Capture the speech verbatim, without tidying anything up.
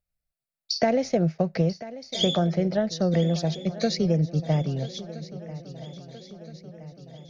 Tales enfoques se concentran sobre los aspectos identitarios.